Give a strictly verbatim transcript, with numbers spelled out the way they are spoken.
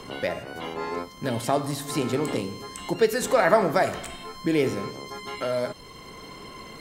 Pera. Não, saldo insuficiente, eu não tenho. Competição escolar, vamos, vai. Beleza. Uh...